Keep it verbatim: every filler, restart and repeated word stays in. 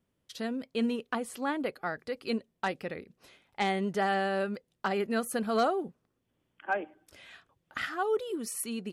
in the Icelandic Arctic in Akureyri. And um, Ayelet Nilsen, hello. Hi. How do you see the